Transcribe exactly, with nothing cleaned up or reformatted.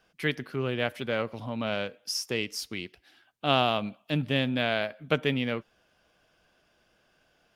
drink the Kool-Aid after the Oklahoma State sweep. Um, and then, uh, but then, you know,